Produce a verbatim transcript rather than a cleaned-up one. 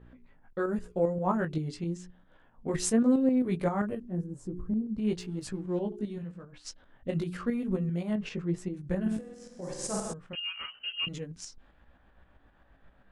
earth, or water deities were similarly regarded as the supreme deities who ruled the universe and decreed when man should receive benefits or suffer from vengeance.